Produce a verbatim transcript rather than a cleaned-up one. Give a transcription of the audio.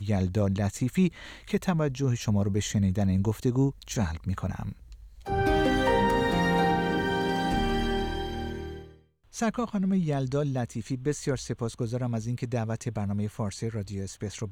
یلدا لطیفی که توجه شما رو به شنیدن این گفتگو جلب می‌کنم. سرکار خانم یلدا لطیفی، بسیار سپاسگزارم از اینکه دعوت برنامه فارسی رادیو اسپیس رو